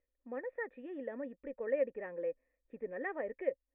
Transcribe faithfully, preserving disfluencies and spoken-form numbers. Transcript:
மனசாட்சியே இல்லாம இப்படி கொள்ளையடிக்கிறாங்களே, இது நல்லாவா இருக்கு?